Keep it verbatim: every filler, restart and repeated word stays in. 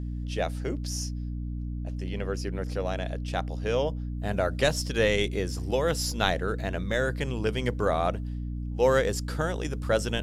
Jeff Hoops at the University of North Carolina at Chapel Hill. And our guest today is Laura Snyder, an American living abroad. Laura is currently the president